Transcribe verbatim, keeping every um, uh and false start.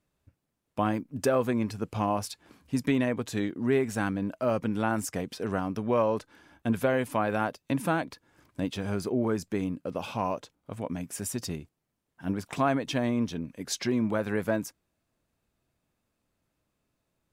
By delving into the past, he's been able to re-examine urban landscapes around the world and verify that, in fact, nature has always been at the heart of what makes a city. And with climate change and extreme weather events,